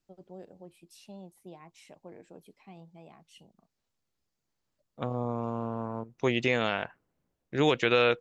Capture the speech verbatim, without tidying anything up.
多久会去清一次牙齿，或者说去看一下牙齿呢？嗯，不一定哎。如果觉得